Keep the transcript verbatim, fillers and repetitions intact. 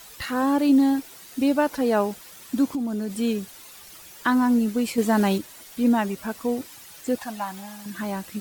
थारैनो बे बाथ्रायाव दुखु मोनोदि आं आंनि बैसो जानाय बिमा बिफाखौ जोथोन लानो हायाखै।